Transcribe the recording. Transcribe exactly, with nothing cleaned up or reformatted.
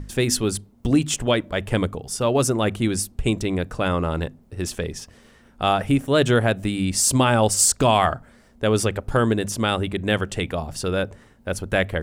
His face was bleached white by chemicals, so it wasn't like he was painting a clown on it, his face. Uh, Heath Ledger had the smile scar. That was like a permanent smile he could never take off, so that that's what that character